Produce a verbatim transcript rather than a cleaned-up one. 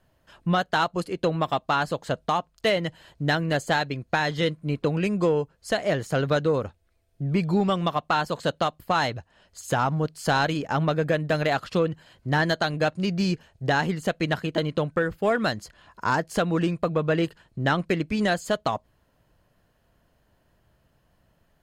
matapos itong makapasok sa top ten ng nasabing pageant nitong linggo sa El Salvador. Bigumang makapasok sa top five, samot-sari ang magagandang reaksyon na natanggap ni Dee dahil sa pinakita nitong performance at sa muling pagbabalik ng Pilipinas sa top